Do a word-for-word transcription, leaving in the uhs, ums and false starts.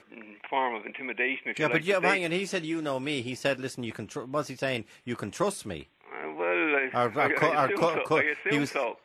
form of intimidation. If yeah, you but like yeah, hang on. He said, "You know me." He said, "Listen, you can." Tr- what's he saying? You can trust me. Uh, well, I, or, or, I, I, I assume, or, so. I assume he was, so.